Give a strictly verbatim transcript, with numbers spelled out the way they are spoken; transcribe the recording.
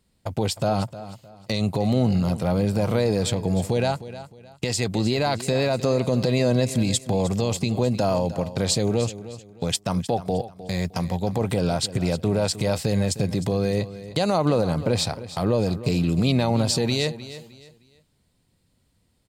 puesta en común a través de redes o como fuera, que se pudiera acceder a todo el contenido de Netflix por dos cincuenta o por tres euros, pues tampoco, eh, tampoco porque las criaturas que hacen este tipo de... Ya no hablo de la empresa, hablo del que ilumina una serie,